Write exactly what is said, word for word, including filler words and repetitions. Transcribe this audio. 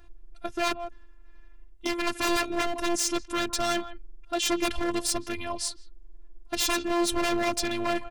I thought, even if I let one thing slip for a time, I shall get hold of something else. I shan't lose what I want anyway.